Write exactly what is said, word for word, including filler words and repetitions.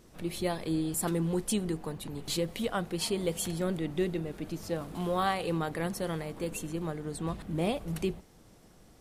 plus fière et ça me motive de continuer. J'ai pu empêcher l'excision de deux de mes petites sœurs. Moi et ma grande sœur, on a été excisées malheureusement, mais depuis